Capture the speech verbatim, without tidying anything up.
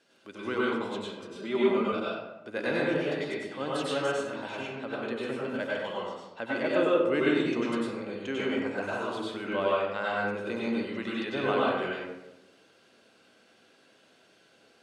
with real consequences. We all know that. But the energetics behind stress and passion have a different effect on us. Have you ever really enjoyed something you're doing and the hours flew by and the thing that you really didn't like doing